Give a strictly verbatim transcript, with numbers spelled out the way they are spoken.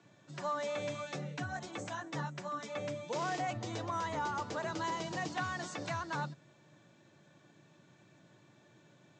कोई डोरी साना कोई बोले की माया पर मैं न जान सका ना।